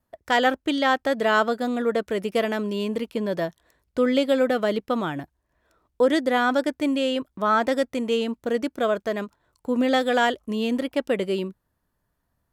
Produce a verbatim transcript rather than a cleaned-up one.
കലർപ്പില്ലാത്ത ദ്രാവകങ്ങളുടെ പ്രതികരണം നിയന്ത്രിക്കുന്നത് തുള്ളികളുടെ വലിപ്പമാണ്. ഒരു ദ്രാവകത്തിന്റെയും വാതകത്തിന്റെയും പ്രതിപ്രവർത്തനം കുമിളകളാൽ നിയന്ത്രിക്കപ്പെടുകയും